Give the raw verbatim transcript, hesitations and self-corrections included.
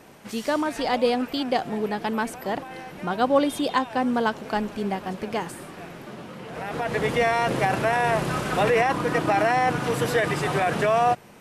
Jika masih ada yang tidak menggunakan masker, maka polisi akan melakukan tindakan tegas. Kenapa demikian? Karena melihat penyebaran khususnya di Sidoarjo,